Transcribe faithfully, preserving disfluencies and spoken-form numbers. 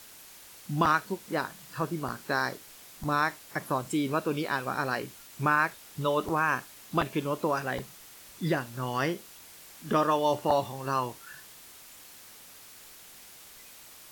มาร์กทุกอย่างเท่าที่มาร์กได้มาร์กอักษรจีนว่าตัวนี้อ่านว่าอะไรมาร์กโน้ตว่ามันคือโน้ตตัวอะไรอย่างน้อยดรวฟของเรา